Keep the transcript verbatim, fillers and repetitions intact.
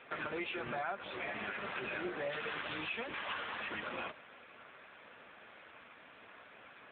Malaysia maps, verification.